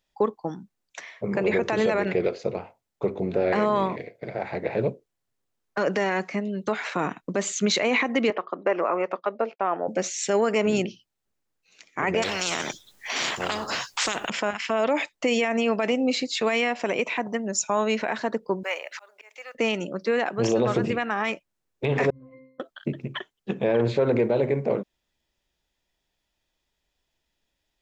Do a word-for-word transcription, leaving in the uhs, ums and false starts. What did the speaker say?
كركم. أنا كان ما بيحط عليه جربتوش قبل لبن. كده بصراحة. الكركم ده اه يعني حاجة حلوة. آه، ده كان تحفة، بس مش أي حد بيتقبله أو يتقبل طعمه، بس هو مم. جميل، عجبني بجد. يعني. اه اه. ف... ف... فرحت يعني، وبعدين مشيت شوية فلقيت حد من أصحابي فأخد الكوباية، فرجعت له تاني قلت له لا بص الغلاسة المرة دي بقى دي أنا عاي... ايه الغلاسة دي؟ يعني مش فاهم، اللي جايبها لك انت ولا